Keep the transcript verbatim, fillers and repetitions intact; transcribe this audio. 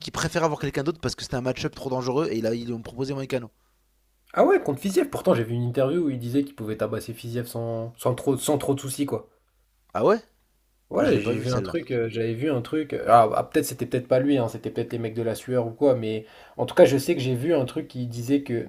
qui préfère avoir quelqu'un d'autre parce que c'était un match-up trop dangereux et là ils lui ont proposé Moïcano. Ah ouais, contre Fiziev. Pourtant, j'ai vu une interview où il disait qu'il pouvait tabasser Fiziev sans, sans, trop, sans trop de soucis, quoi. Ah ouais? Ouais, j'ai, j'ai vu, vu un truc, euh, j'avais vu un truc. Ah, ah, peut-être c'était peut-être pas lui, hein, c'était peut-être les mecs de la sueur ou quoi, mais en tout cas, je sais que j'ai vu un truc qui disait que